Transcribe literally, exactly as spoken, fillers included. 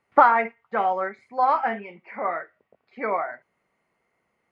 five dollar slaw onion cure. Cure.